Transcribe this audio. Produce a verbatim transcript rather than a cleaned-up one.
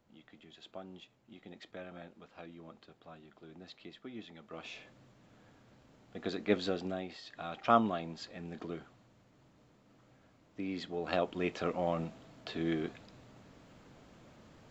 You could use a sponge. You can experiment with how you want to apply your glue. In this case we're using a brush because it gives us nice uh, tram lines in the glue. These will help later on to